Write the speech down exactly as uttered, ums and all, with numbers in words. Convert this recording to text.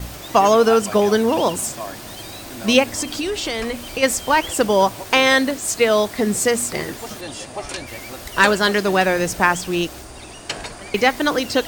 Follow those golden rules. The execution is flexible and still consistent. I was under the weather this past week. I definitely took